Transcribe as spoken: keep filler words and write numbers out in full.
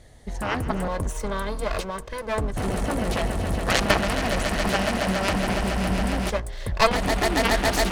صناعة المواد الصناعية المعتادة مثل الثلج، القادرة على استخدام المواد البيولوجية